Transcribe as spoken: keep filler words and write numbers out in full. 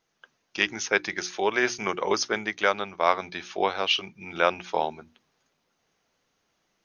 Gegenseitiges Vorlesen und Auswendiglernen waren die vorherrschenden Lernformen.